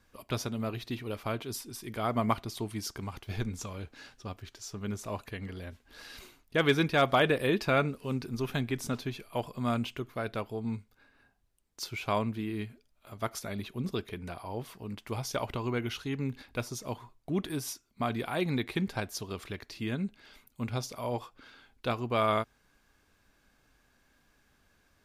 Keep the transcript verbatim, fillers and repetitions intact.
Ob das dann immer richtig oder falsch ist, ist egal. Man macht es so, wie es gemacht werden soll. So habe ich das zumindest auch kennengelernt. Ja, wir sind ja beide Eltern und insofern geht es natürlich auch immer ein Stück weit darum, zu schauen, wie wachsen eigentlich unsere Kinder auf. Und du hast ja auch darüber geschrieben, dass es auch gut ist, mal die eigene Kindheit zu reflektieren und hast auch darüber